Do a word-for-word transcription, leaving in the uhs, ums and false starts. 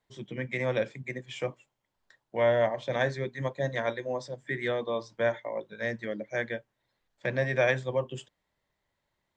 ستمائة جنيه ولا ألفين جنيه في الشهر، وعشان عايز يوديه مكان يعلمه مثلا في رياضة سباحة ولا نادي ولا حاجة، فالنادي ده عايز له برضه اشتراك.